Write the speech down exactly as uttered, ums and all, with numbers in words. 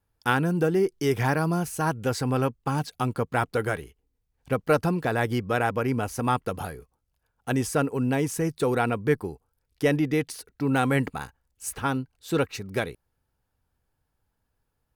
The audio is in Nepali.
आनन्दले एघारमा सात दशमलव पाँच अङ्क प्राप्त गरे र प्रथमका लागि बराबरीमा समाप्त भयो अनि सन् उन्नाइस सय चौरानब्बेको क्यान्डिडेट्स टुर्नामेन्टमा स्थान सुरक्षित गरे।